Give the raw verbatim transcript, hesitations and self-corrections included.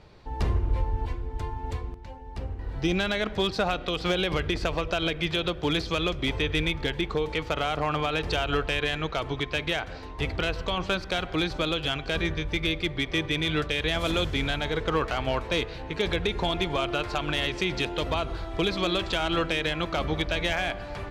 Dinanagar police ਹੱਥ ਉਸ ਵੇਲੇ ਵੱਡੀ ਸਫਲਤਾ ਲੱਗੀ ਜਦੋਂ ਪੁਲਿਸ ਵੱਲੋਂ ਬੀਤੇ ਦਿਨੀ ਗੱਡੀ ਖੋ ਕੇ ਫਰਾਰ ਹੋਣ ਵਾਲੇ ਚਾਰ ਲੁਟੇਰਿਆਂ ਨੂੰ ਕਾਬੂ ਕੀਤਾ ਗਿਆ। ਇੱਕ ਪ੍ਰੈਸ ਕਾਨਫਰੰਸ ਕਰ ਪੁਲਿਸ ਵੱਲੋਂ ਜਾਣਕਾਰੀ ਦਿੱਤੀ ਗਈ ਕਿ ਬੀਤੇ ਦਿਨੀ ਲੁਟੇਰਿਆਂ ਵੱਲੋਂ ਦੀਨਾਨਗਰ ਘਰੋਟਾ ਮੋੜ ਤੇ ਇੱਕ ਗੱਡੀ ਖੋਹਣ ਦੀ ਵਾਰਦਾਤ ਸਾਹਮਣੇ ਆਈ ਸੀ, ਜਿਸ ਤੋਂ ਬਾਅਦ ਪੁਲਿਸ ਵੱਲੋਂ ਚਾਰ ਲੁਟੇਰਿਆਂ ਨੂੰ ਕਾਬੂ ਕੀਤਾ ਗਿਆ ਹੈ।